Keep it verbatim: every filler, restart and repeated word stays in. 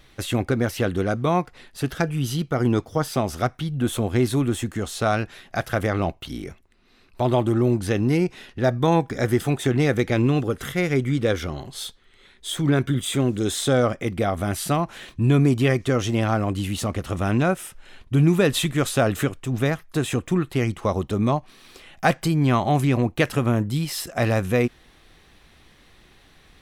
L'expansion commerciale de la banque se traduisit par une croissance rapide de son réseau de succursales à travers l'Empire. Pendant de longues années, la banque avait fonctionné avec un nombre très réduit d'agences. Sous l'impulsion de Sir Edgar Vincent, nommé directeur général en dix-huit cent quatre-vingt-neuf, de nouvelles succursales furent ouvertes sur tout le territoire ottoman, atteignant environ quatre-vingt-dix à la veille